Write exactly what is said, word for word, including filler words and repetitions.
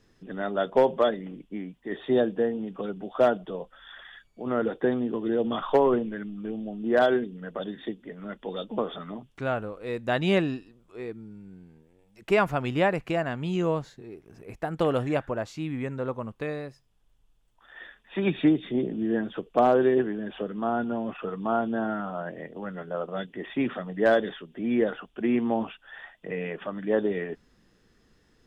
ganar la Copa y, y que sea el técnico de Pujato uno de los técnicos creo más joven de, de un mundial, me parece que no es poca cosa, ¿no? Claro. Eh, Daniel, eh, ¿quedan familiares, quedan amigos? ¿Están todos los días por allí viviéndolo con ustedes? Sí, sí, sí, viven sus padres, viven su hermano, su hermana, eh, bueno, la verdad que sí, familiares, su tía, sus primos, eh, familiares